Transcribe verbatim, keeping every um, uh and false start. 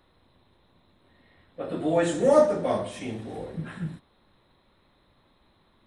But the boys want the bumps she employed.